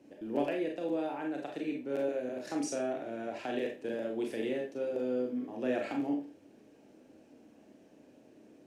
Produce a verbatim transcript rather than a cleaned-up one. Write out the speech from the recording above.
الوضعية توا عندنا تقريب خمسة حالات وفيات الله يرحمهم.